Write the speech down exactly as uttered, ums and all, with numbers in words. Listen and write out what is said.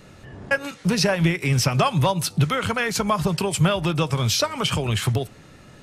En we zijn weer in Zaandam, want de burgemeester mag dan trots melden dat er een samenscholingsverbod